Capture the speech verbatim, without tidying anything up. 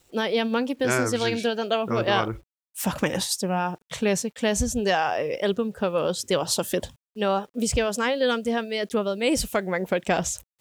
Nej, ja, Monkey Business, ja, jeg ved ikke, om det var den, der var på. Ja, det. Fuck, men jeg synes, det var klasse. Klasse, sådan der øh, albumcover også. Det var så fedt. Nå, vi skal jo snakke lidt om det her med, at du har været med i så fucking mange podcasts.